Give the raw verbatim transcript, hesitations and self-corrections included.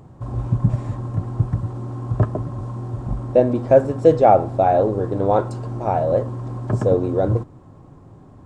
Then because it's a Java file, we're going to want to compile it. So we run the